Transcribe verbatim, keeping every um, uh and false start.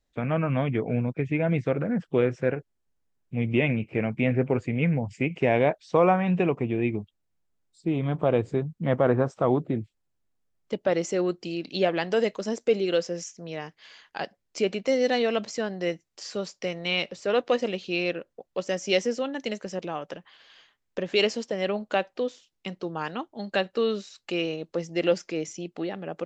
So, no, no, no, yo, uno que siga mis órdenes puede ser muy bien y que no piense por sí mismo, sí, que haga solamente lo que yo digo. Sí, me parece, me parece hasta útil. ¿Te parece útil? Y hablando de cosas peligrosas, mira, a- si a ti te diera yo la opción de sostener, solo puedes elegir, o sea, si haces una, tienes que hacer la otra. ¿Prefieres sostener un cactus en tu mano? Un cactus que, pues, de los que sí puyan, ¿verdad?